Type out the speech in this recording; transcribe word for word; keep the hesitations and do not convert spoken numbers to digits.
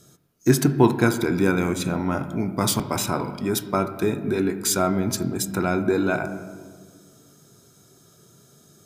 Este podcast del día de hoy se llama Un Paso al Pasado y es parte del examen semestral de la